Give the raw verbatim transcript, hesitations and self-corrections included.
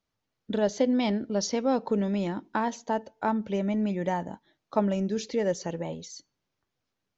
Recentment la seva economia ha estat àmpliament millorada, com la indústria de serveis.